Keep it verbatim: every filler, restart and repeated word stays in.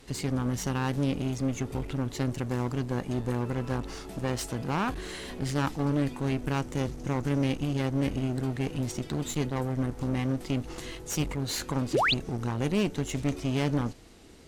profesionalne saradnje između Kulturnog centra Beograda i Beograda dvesta dva. Za one koji prate programe i jedne i druge institucije dovoljno je pomenuti ciklus Koncerti u galeriji. To će biti jedna od